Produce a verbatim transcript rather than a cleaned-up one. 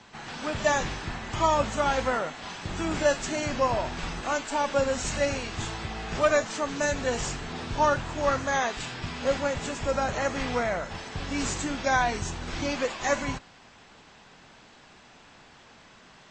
with that pile driver through the table on top of the stage. What a tremendous hardcore match. It went just about everywhere. These two guys gave it everything.